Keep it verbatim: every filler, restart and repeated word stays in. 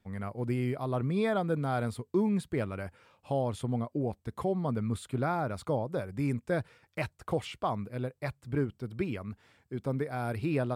Och det är ju alarmerande när en så ung spelare har så många återkommande muskulära skador. Det är inte ett korsband eller ett brutet ben, utan det är hela